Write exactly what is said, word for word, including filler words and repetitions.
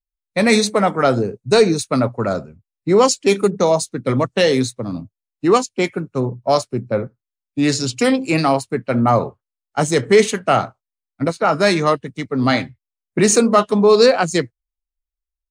என்ன யூஸ் பண்ணக்கூடாது? த யூஸ் பண்ணக்கூடாது. He was taken to hospital. மொட்டையை use பண்ணணும். He was taken to hospital. He is still in hospital now. As a patient. Understand? That you have to keep in mind. Prison பார்க்கும்போது as a